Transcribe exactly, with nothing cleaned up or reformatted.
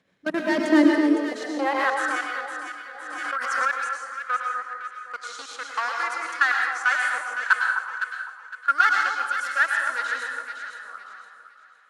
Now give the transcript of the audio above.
What a bad time to she had asked for his orders that she should always retire precisely to the hour, unless she has expressed permission.